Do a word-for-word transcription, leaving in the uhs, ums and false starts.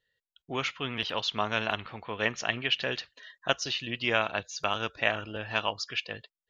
Ursprünglich aus Mangel an Konkurrenz eingestellt, hat sich Lydia als wahre Perle herausgestellt.